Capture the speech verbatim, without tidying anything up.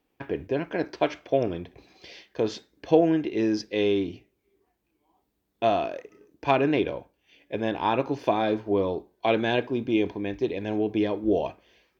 They're not going to touch Poland because Poland is a uh, part of NATO. And then Article five will automatically be implemented, and then we'll be at war.